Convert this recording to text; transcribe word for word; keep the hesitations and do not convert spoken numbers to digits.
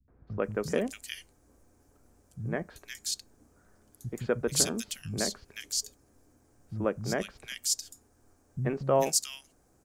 Select OK. Select OK. Next. Next. Accept the terms. Next. Next. Select Next. Next. Install. Install.